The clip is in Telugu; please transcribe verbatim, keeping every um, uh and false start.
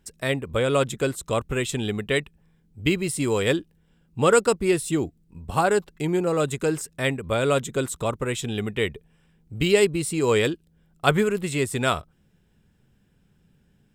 and biologicals corporation limited BBCOL, మరొక PSU Bharat Immunologicals and biologicals corporation limited BIBCOL అభివృద్ధి చేసిన